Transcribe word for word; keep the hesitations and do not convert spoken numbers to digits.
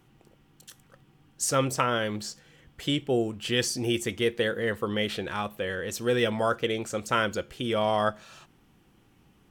sometimes people just need to get their information out there. It's really a marketing, sometimes a P R.